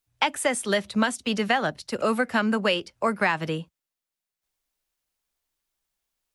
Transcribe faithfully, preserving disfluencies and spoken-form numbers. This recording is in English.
Excess lift must be developed to overcome the weight or gravity.